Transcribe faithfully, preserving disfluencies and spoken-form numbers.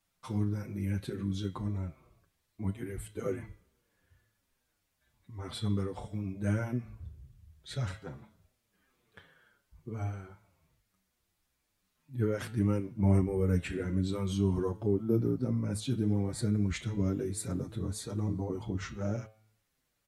خوردن، نیت روزه کنن. ما گرفتاریم، مخصوصا برای خوندن سختم. و یه وقتی من ماه مبارکی رمضان ظهر را قول داده بودم مسجد امام حسن مجتبی علیه السلام با آقای خوشوقت